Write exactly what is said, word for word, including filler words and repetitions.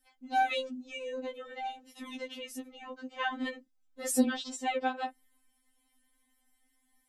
knowing you and your name through the trees of the old encampment. There's so much to say about that.